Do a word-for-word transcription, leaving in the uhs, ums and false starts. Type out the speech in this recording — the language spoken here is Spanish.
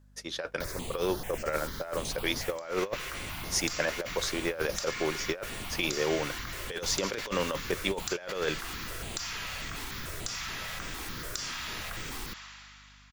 si ya tenés un producto para lanzar, un servicio o algo, si tenés la posibilidad de hacer publicidad, sí, de una, pero siempre con un objetivo claro del